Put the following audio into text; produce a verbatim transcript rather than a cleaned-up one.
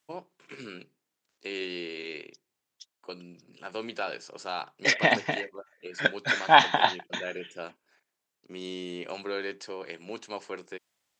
O, eh, con las dos mitades, o sea, mi espalda izquierda es mucho más fuerte que mi espalda derecha. Mi hombro derecho es mucho más fuerte.